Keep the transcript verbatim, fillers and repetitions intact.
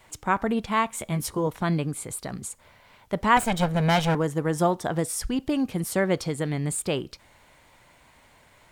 property tax, and school funding systems. The passage of the measure was the result of a sweeping conservatism in the state.